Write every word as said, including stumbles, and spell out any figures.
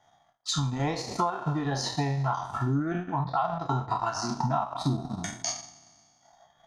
Zunächst sollten wir das Fell nach Flöhen und anderen Parasiten absuchen.